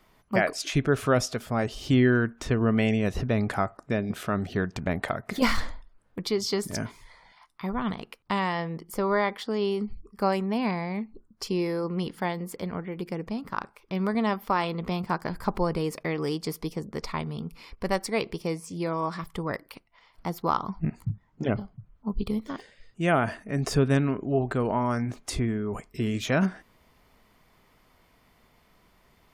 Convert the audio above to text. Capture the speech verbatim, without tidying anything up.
Like, yeah, it's cheaper for us to fly here to Romania to Bangkok than from here to Bangkok. Yeah, which is just yeah. ironic. Um, so we're actually going there to meet friends in order to go to Bangkok. And we're going to fly into Bangkok a couple of days early just because of the timing. But that's great because you'll have to work as well. Yeah. So we'll be doing that. Yeah. And so then we'll go on to Asia.